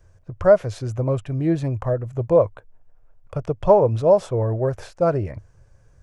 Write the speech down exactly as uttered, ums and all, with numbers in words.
The preface is the most amusing part of the book, but the poems also are worth studying.